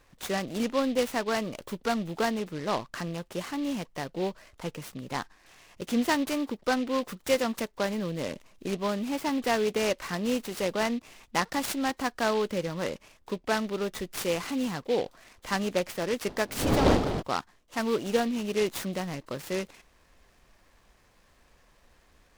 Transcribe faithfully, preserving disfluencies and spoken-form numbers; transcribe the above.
주한 일본 대사관 국방무관을 불러 강력히 항의했다고 밝혔습니다. 김상진 국방부 국제정책관은 오늘 일본 해상자위대 방위주재관 나카시마 타카오 대령을 국방부로 조치해 항의하고 방위백서를 즉각 시정할 것과 향후 이런 행위를 중단할 것을